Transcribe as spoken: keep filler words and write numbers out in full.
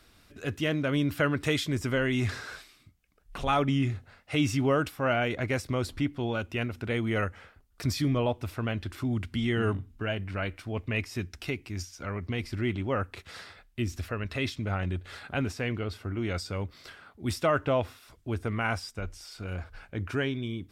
At the end, I mean, fermentation is a very cloudy, hazy word for, I, I guess, most people. At the end of the day, we are consume a lot of fermented food, beer, mm. bread, right? What makes it kick is, or what makes it really work is the fermentation behind it. And the same goes for Luja. So we start off with a mass that's uh, a grainy,